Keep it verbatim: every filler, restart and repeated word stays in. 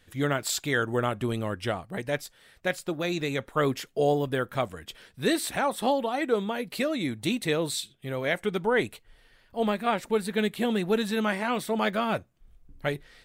If you're not scared, we're not doing our job, right? That's that's the way they approach all of their coverage. This household item might kill you. Details, you know, after the break. Oh my gosh, what is it going to kill me? What is it in my house? Oh my God. Right?